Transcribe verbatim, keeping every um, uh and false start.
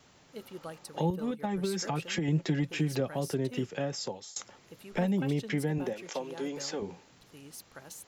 Although divers are trained to retrieve the alternative air source, panic may prevent them from doing so. Please press